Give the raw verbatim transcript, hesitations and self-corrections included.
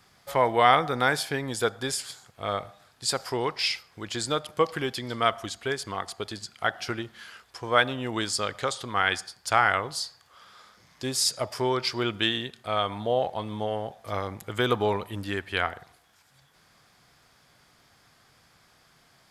For a while, the nice thing is that this, uh, this approach, which is not populating the map with place marks, but it's actually providing you with uh, customized tiles, this approach will be uh, more and more um, available in the A P I.